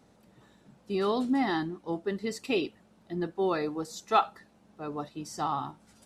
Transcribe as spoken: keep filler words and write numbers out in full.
The old man opened his cape, and the boy was struck by what he saw.